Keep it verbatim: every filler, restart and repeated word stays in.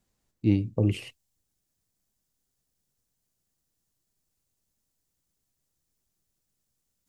ايه قول لي.